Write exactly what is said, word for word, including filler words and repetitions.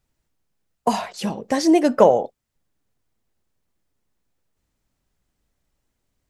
哦，有，但是那个狗